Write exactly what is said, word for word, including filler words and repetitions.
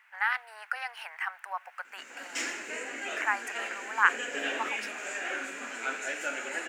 หน้านี้ก็ยังเห็นทำตัวปกติดีใครจะไม่รู้ล่ะว่าเขาคิด